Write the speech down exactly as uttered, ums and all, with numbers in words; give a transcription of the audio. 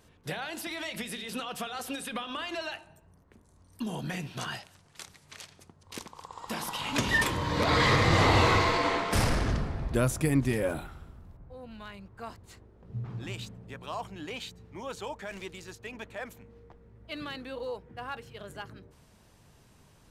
Der einzige Weg, wie Sie diesen Ort verlassen, ist über meine Le... Moment mal. Das kenne ich. Das kennt er. Oh mein Gott. Licht. Wir brauchen Licht. Nur so können wir dieses Ding bekämpfen. In mein Büro. Da habe ich Ihre Sachen.